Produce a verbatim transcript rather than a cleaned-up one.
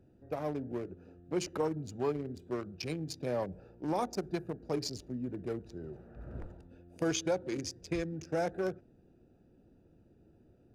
Dollywood, Busch Gardens, Williamsburg, Jamestown, lots of different places for you to go to. First up is Tim Tracker.